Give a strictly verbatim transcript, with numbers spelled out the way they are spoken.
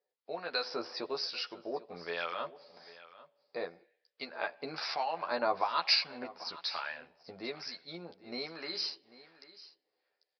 ohne dass das juristisch geboten wäre, in, in Form einer Watschen mitzuteilen, indem sie ihn nämlich